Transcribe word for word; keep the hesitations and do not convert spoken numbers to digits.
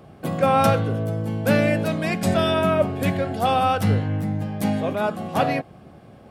God made the mixer pick and hard, so that Paddy